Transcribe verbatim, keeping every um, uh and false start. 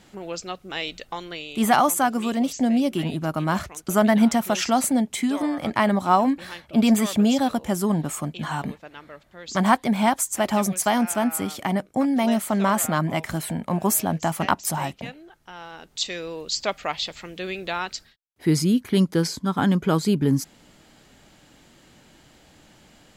Diese Aussage wurde nicht nur mir gegenüber gemacht, sondern hinter verschlossenen Türen in einem Raum, in dem sich mehrere Personen befunden haben. Man hat im Herbst zweitausendzweiundzwanzig eine Unmenge von Maßnahmen ergriffen, um Russland davon abzuhalten. Für sie klingt das nach einem plausiblen